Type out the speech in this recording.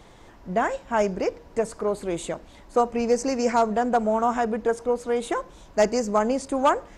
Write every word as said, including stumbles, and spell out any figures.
dihybrid test cross ratio. So previously we have done the monohybrid test cross ratio, that is one is to one.